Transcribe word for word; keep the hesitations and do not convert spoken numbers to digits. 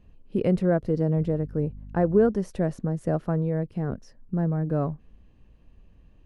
he interrupted energetically. I will distress myself on your account, my Margot.